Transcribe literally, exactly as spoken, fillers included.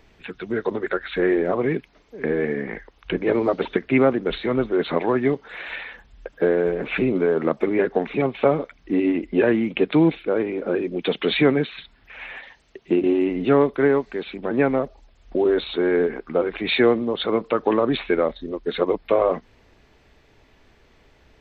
incertidumbre económica que se abre, eh, tenían una perspectiva de inversiones, de desarrollo, eh, en fin, de la pérdida de confianza, y, y hay inquietud, hay, hay muchas presiones, y yo creo que si mañana pues eh, la decisión no se adopta con la víscera, sino que se adopta